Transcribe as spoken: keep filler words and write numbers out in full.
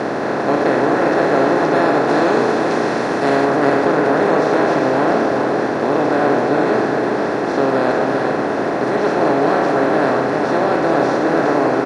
Okay, we're going to take a little dab of glue, and we're going to put a regular section one, a little dab of glue, so that if you just want to watch right now, see what I'm doing is smear it on